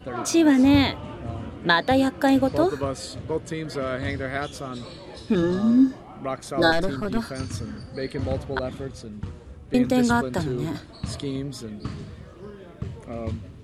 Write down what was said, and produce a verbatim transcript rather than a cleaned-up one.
ちはね、また厄介事？ふーん、なるほど。進展があったのね。